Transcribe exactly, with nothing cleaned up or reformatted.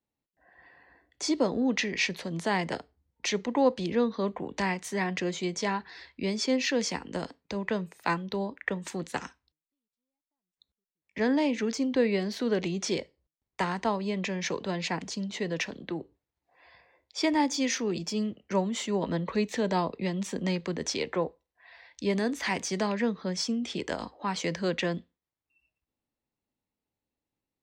基本物质是存在的，只不过比任何古代自然哲学家原先设想的都更繁多、更复杂。人类如今对元素的理解达到验证手段上精确的程度，现代技术已经容许我们窥测到原子内部的结构，也能采集到任何星体的化学特征。